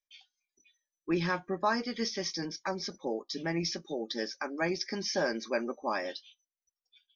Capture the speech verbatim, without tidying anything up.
We have provided assistance and support to many supporters and raised concerns when required.